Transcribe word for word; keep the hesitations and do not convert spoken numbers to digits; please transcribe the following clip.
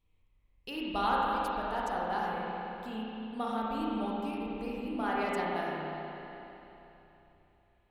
ਇਹ ਬਾਅਦ ਵਿੱਚ ਪਤਾ ਚੱਲਦਾ ਹੈ ਕਿ ਮਹਾਬੀਰ ਮੌਕੇ ਉੱਤੇ ਹੀ ਮਾਰਿਆ ਜਾਂਦਾ ਹੈ।